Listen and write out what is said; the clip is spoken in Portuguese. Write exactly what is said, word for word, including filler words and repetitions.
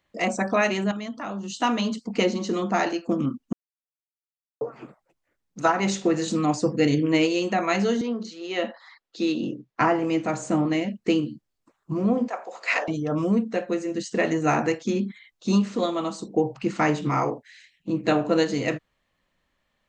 essa clareza mental, justamente porque a gente não está ali com várias coisas no nosso organismo, né? E ainda mais hoje em dia que a alimentação, né, tem muita porcaria, muita coisa industrializada que, que inflama nosso corpo, que faz mal. Então, quando a gente, é